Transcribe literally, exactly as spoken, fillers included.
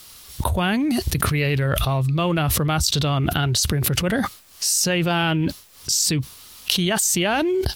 Huang, the creator of Mona for Mastodon and Sprint for Twitter. Sevan Sukiasian,